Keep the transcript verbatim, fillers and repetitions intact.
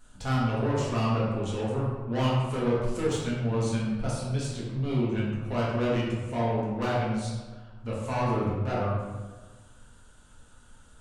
Time the horse roundup was over, one Philip Thurston was in pessimistic mood and quite ready to follow the wagons, the farther the better.